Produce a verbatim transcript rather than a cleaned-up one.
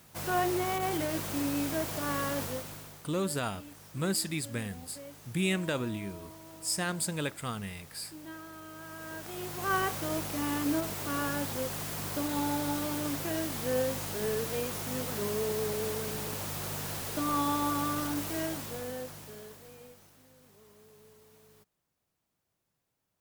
Close Up, Mercedes-Benz, B M W, Samsung Electronics. N'arrivera aucun naufrage tant que je serai sur l'eau. Tant que je